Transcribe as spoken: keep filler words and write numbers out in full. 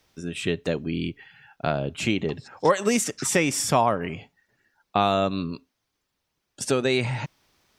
the shit that we uh, cheated, or at least say sorry. Um, so they